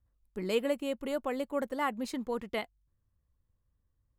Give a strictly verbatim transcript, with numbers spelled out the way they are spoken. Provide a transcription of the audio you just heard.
பிள்ளைகளுக்கு எப்படியோ பள்ளிக்கூடத்துல அட்மிஷன் போட்டுட்டேன்.